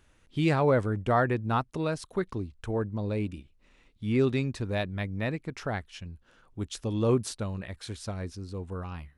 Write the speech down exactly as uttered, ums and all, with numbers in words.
He, however, darted not the less quickly toward Milady, yielding to that magnetic attraction which the lodestone exercises over iron.